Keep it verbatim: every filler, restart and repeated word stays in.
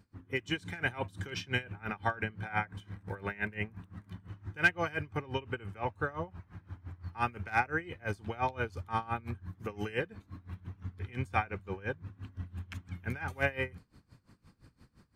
It just kind of helps cushion it on a hard impact or landing. Then I go ahead and put a little bit of Velcro on the battery as well as on the lid, the inside of the lid. And that way